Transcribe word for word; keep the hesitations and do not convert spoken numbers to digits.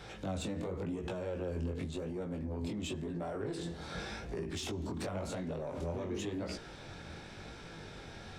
L'ancien propriétaire de la pizzeria Milwaukee, M. Bill Maris, et puis c'était au coût de quarante-cinq dollars. Alors,